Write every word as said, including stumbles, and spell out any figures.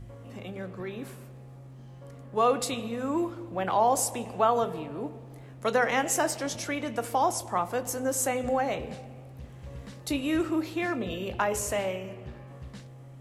in your grief. Woe to you when all speak well of you, for their ancestors treated the false prophets in the same way. To you who hear me, I say,